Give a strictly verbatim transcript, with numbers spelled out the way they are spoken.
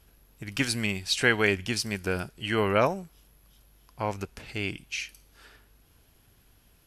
it gives me straight away, it gives me the U R L of the page.